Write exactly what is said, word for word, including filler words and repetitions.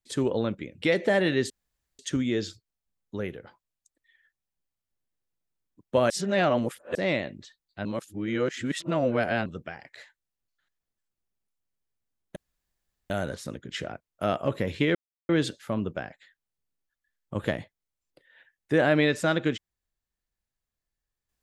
to Olympian. Get that it is two years later. But something I don't understand, and we are no around the back. Uh, that's not a good shot. Uh, okay, here is from the back. Okay. The, I mean, it's not a good